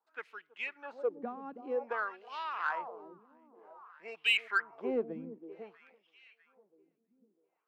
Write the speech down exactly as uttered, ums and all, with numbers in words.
the forgiveness of God in their life will be forgiving people.